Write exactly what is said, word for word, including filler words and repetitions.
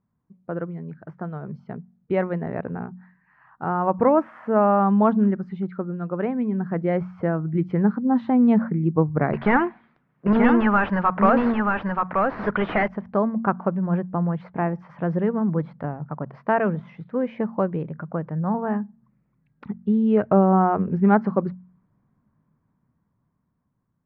подробнее на них остановимся. Первый, наверное, вопрос. Можно ли посвящать хобби много времени, находясь в длительных отношениях, либо в браке? Не менее важный вопрос. Не менее важный вопрос заключается в том, как хобби может помочь справиться с разрывом, будь это какое-то старое, уже существующее хобби или какое-то новое. И э, заниматься хобби